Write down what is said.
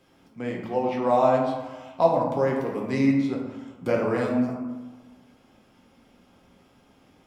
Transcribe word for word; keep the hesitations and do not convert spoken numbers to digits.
May you close your eyes. I want to pray for the needs that are in